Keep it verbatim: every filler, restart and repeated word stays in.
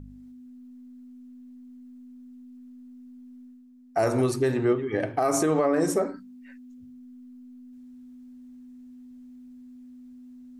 As músicas de meu viver. Alceu Valença,